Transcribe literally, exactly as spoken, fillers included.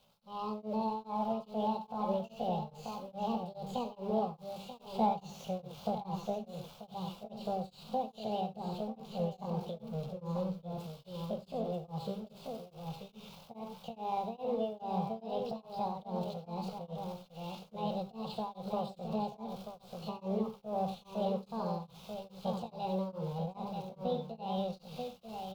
and uh, which we have foreign experience. We have been selling more first to put our food, which was virtually a bottom in some people's minds, but it truly wasn't. But uh, then we were really clapped out after that. We made a dash right across the desert and knocked off the entire Italian army. That was a big day.